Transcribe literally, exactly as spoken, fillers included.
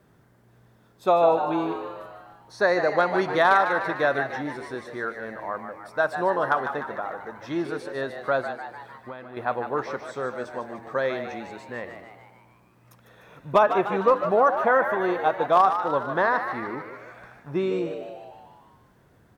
So we say that when we gather together, Jesus is here in our midst. That's normally how we think about it, that Jesus is present when we have a worship service, when we pray in Jesus' name. But if you look more carefully at the Gospel of Matthew, the